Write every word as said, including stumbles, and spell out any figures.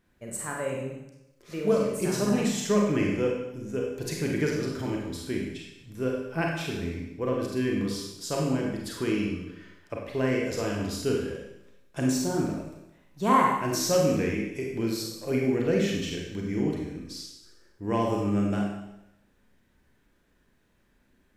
It's having the well, it suddenly struck me that, that, particularly because it was a comical speech, that actually what I was doing was somewhere between a play as I understood it and stand-up. Yeah. And suddenly it was oh, your relationship with the audience rather than that